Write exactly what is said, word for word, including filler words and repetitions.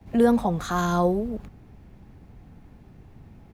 เรื่องของเขา